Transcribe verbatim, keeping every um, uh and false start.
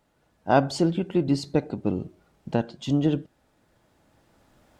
Absolutely despicable, that gingerbread man.